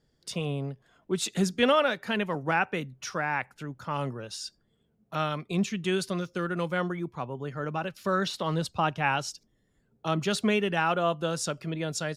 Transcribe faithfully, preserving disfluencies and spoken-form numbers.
which has been on a kind of a rapid track through Congress, um, introduced on the third of November. You probably heard about it first on this podcast. Um, just made it out of the Subcommittee on Science,